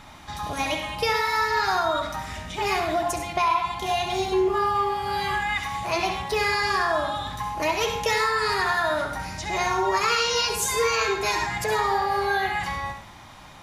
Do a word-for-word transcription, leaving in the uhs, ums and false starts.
Let it go. Can't hold it back anymore. Let it go. Let it go. Turn away and slam the door.